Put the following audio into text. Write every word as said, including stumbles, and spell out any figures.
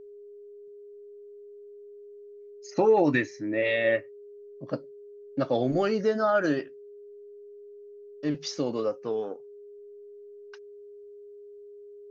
そうですね。なんか、なんか思い出のあるエピソードだと、